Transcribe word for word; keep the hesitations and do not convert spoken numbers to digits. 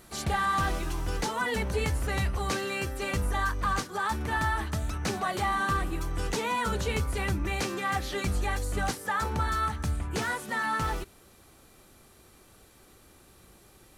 Мечтаю улететь птицы, улететь за облака. Умоляю, не учите меня жить, я все сама. Я знаю.